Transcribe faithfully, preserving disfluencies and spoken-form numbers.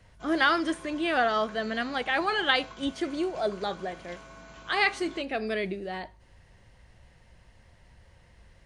Oh, now I'm just thinking about all of them, and I'm like, I want to write each of you a love letter. I actually think I'm gonna do that.